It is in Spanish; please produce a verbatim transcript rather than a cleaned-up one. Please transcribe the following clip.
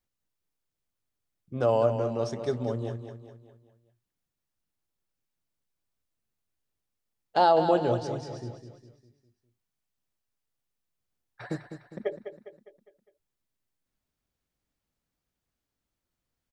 No, no, no sé qué es moña. Ah, un moño, sí, sí, sí.